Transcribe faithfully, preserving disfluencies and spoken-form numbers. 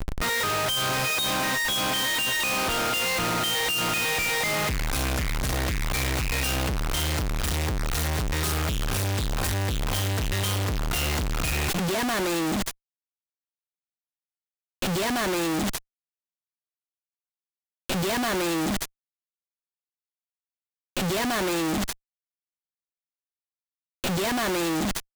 Llámame. Llámame. Llámame. Llámame. Llámame.